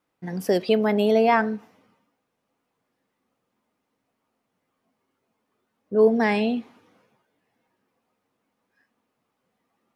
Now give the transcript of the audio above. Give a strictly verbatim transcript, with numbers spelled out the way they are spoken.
หนังสือพิมพ์วันนี้หรือยังรู้ไหม